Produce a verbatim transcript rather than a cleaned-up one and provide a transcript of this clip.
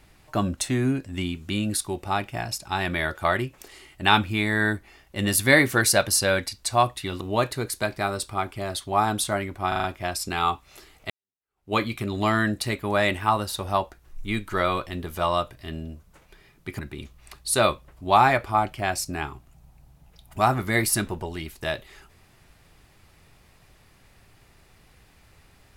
Welcome to the Being School podcast. I am Eric Hardy, and I'm here in this very first episode to talk to you what to expect out of this podcast, why I'm starting a podcast now, and what you can learn, take away, and how this will help you grow and develop and become a bee. So, why a podcast now? Well, I have a very simple belief that